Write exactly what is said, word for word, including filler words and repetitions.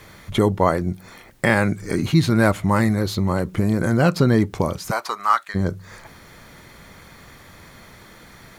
Joe Biden. And he's an F minus in my opinion, and that's an A plus. That's a knocking it